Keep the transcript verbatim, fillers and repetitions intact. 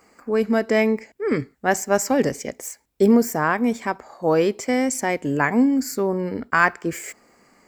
wo ich mir denke, hm, was, was soll das jetzt? Ich muss sagen, ich habe heute seit langem so eine Art Gefühl,